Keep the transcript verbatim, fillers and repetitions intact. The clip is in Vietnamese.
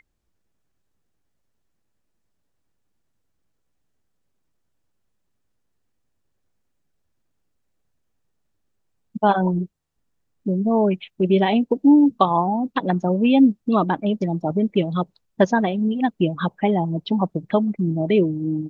Vâng, đúng rồi, bởi vì là em cũng có bạn làm giáo viên, nhưng mà bạn em thì làm giáo viên tiểu học. Thật ra là em nghĩ là tiểu học hay là trung học phổ thông thì nó đều